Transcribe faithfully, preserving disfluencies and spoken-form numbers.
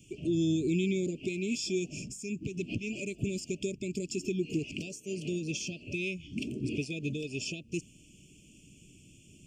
Uniunii Europene și sunt pe deplin recunoscător pentru aceste lucruri. Astăzi, douăzeci și șapte, pe ziua de douăzeci și șapte,